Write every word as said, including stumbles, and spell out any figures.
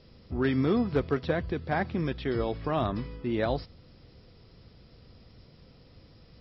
Remove the protective packing material from the L C D.